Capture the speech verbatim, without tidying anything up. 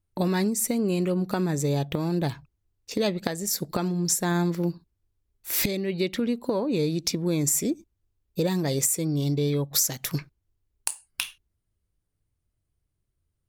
Omanyise engendo Mukama ze yatonda kirabika zisukka mu musanvu. Feno gye tuliko yeeyitibwa ensi era nga yesse engendo ey'okusatu.